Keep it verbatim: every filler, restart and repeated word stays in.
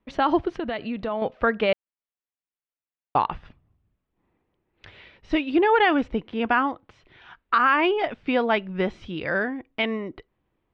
yourself so that you don't forget off. So you know what I was thinking about? I feel like this year, and